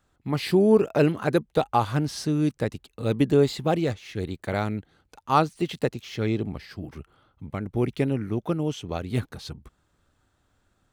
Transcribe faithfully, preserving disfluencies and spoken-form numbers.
مشہوٗر علم ادب تہٕ آہن سۭتۍ تتِکۍ عٲبِد ٲسۍ واریاہ شٲعری کران تہٕ آز تہِ چھِ تتِکۍ شٲعر مشہوٗر۔ بنڈپور کٮ۪ن لوٗکن اوس واریاہ کسب۔